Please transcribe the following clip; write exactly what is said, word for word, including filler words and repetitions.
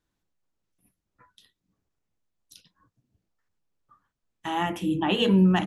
À thì nãy em